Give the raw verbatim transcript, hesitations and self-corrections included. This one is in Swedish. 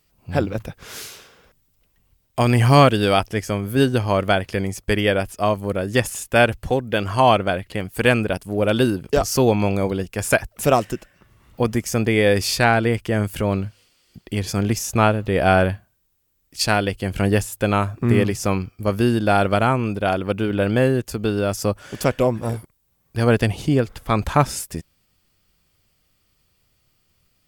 Mm. Helvete. Ja, ni hör ju att liksom vi har verkligen inspirerats av våra gäster. Podden har verkligen förändrat våra liv ja. på så många olika sätt. För alltid. Och liksom det är kärleken från er som lyssnar. Det är kärleken från gästerna. Mm. Det är liksom vad vi lär varandra eller vad du lär mig, Tobias. Och, och tvärtom. Ja. Det har varit en helt fantastisk